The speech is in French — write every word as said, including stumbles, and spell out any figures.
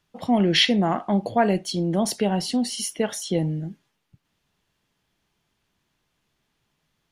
Il reprend le schéma en croix latine d'inspiration cistercienne.